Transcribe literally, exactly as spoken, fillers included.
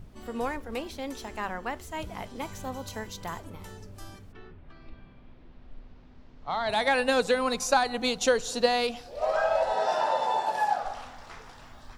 For more information, check out our website at next level church dot net. All right, I got to know, is everyone excited to be at church today?